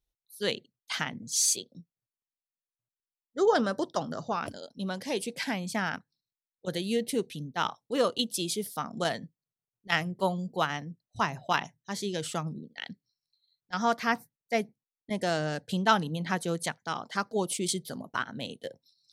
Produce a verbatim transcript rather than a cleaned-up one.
最贪心。如果你们不懂的话呢，你们可以去看一下我的 YouTube 频道，我有一集是访问男公关坏坏，他是一个双语男，然后他在那个频道里面他就有讲到他过去是怎么把妹的。